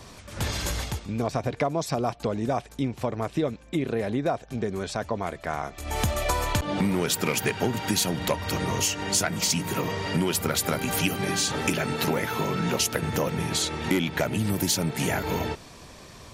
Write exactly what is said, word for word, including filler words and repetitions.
Nos acercamos a la actualidad, información y realidad de nuestra comarca. Nuestros deportes autóctonos, San Isidro, nuestras tradiciones, el antruejo, los pendones, el Camino de Santiago.